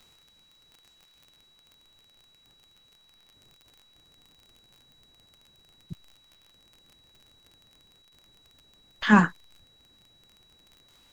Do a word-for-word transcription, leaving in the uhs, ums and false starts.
ค่ะ